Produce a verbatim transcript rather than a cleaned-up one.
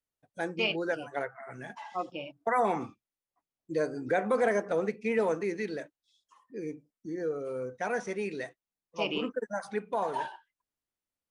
அஞ்சு பூதகணங்களை பண்ணேன். அப்புறம் இந்த கர்ப்ப கிரகத்தை வந்து கீழே வந்து இது இல்லை, தர சரியில்லை, ஸ்லிப் ஆகுது.